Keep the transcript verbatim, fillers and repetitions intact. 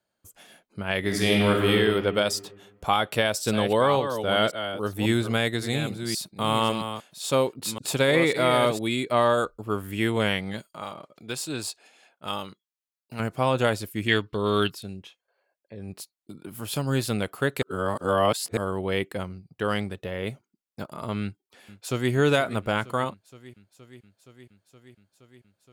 Magazine Review, the best podcast in the world that uh, reviews magazines. Um, so t- today uh, we are reviewing. Uh, this is. Um, I apologize if you hear birds and and for some reason the cricket or, or us are awake um during the day. Um, so if you hear that in the background.